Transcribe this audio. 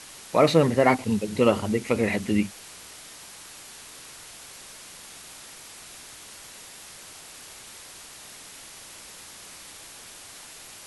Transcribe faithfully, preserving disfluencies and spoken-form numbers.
واصلا لما تلعب في انجلترا خليك فاكر الحته دي.